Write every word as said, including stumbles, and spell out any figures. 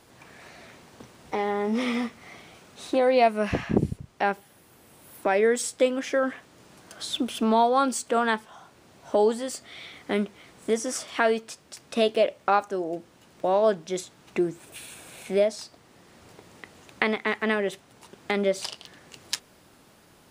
And here you have a, a fire extinguisher. Some small ones don't have hoses, and this is how you t take it off the wall. Just do this, and and I'll just and just